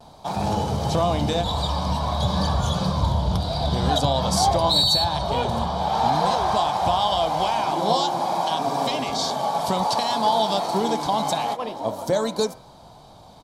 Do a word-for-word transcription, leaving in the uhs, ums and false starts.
Throwing dip. There is all the strong attack, and Netbot followed. Wow, what a finish from Cam Oliver through the contact. A very good